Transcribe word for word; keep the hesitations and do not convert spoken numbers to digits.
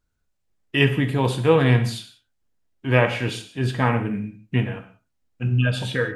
If we kill civilians, that's just is kind of an, you know, a necessary